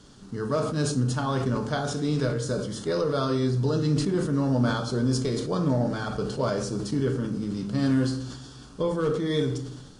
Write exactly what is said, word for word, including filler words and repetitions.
Your roughness, metallic, and opacity that are set through scalar values, blending two different normal maps, or in this case one normal map but twice with two different U V panners over a period of